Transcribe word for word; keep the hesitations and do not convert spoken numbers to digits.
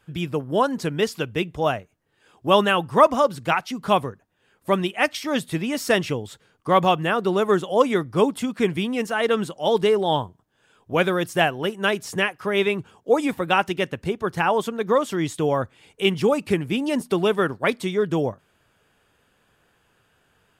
be the one to miss the big play. Well, now Grubhub's got you covered. From the extras to the essentials, Grubhub now delivers all your go-to convenience items all day long. Whether it's that late-night snack craving or you forgot to get the paper towels from the grocery store, enjoy convenience delivered right to your door.